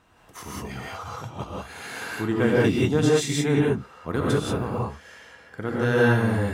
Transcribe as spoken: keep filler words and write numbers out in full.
우리가 이 년 시기는 어렵잖아요. 그런데